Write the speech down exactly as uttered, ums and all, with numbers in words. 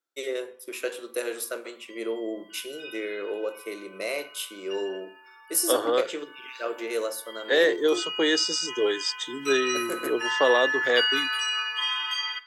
se o chat do Terra justamente virou o Tinder, ou aquele Match, ou esses uhum. aplicativos digital de relacionamento. É, eu só conheço esses dois, Tinder e eu vou falar do Happn.